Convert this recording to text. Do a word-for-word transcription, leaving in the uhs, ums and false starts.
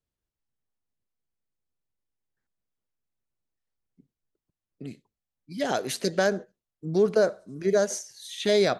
Ya işte ben burada biraz şey yaptım.